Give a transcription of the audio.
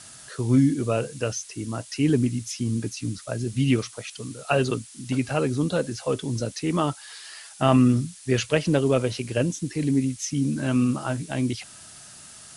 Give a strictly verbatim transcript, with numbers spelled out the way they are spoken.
Krü über das Thema Telemedizin bzw. Videosprechstunde. Also digitale Gesundheit ist heute unser Thema. Ähm, wir sprechen darüber, welche Grenzen Telemedizin ähm, eigentlich